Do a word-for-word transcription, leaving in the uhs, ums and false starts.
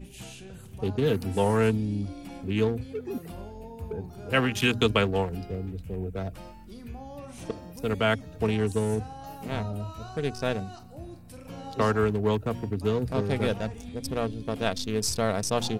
They did. Lauren Leal. Every she just goes by Lauren, so I'm just going with that. Center back, twenty years old. Yeah, that's pretty exciting. Starter in the World Cup for Brazil. So okay, good. That's that's what I was just about to ask. She is start. I saw she